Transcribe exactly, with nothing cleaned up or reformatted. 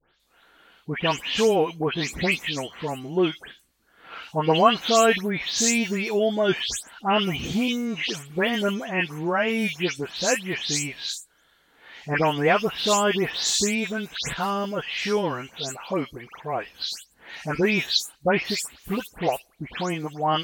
which I'm sure was intentional from Luke. On the one side, we see the almost unhinged venom and rage of the Sadducees, and on the other side is Stephen's calm assurance and hope in Christ. And these basic flip-flop between the one